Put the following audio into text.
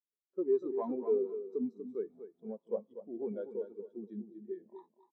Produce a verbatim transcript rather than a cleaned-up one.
特别是房屋的增值税，怎么转一部分来做这个租金补贴。